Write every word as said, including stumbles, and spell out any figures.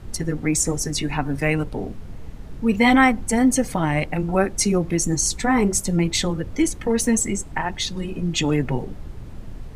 to the resources you have available. We then identify and work to your business strengths to make sure that this process is actually enjoyable.